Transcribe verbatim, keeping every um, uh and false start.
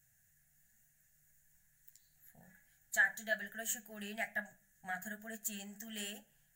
চারটি double crochet করে একটা মাথার উপরে চেন তুলে